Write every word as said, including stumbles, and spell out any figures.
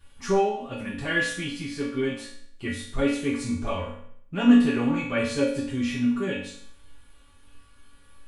Control of an entire species of goods gives price-fixing power, limited only by substitution of goods.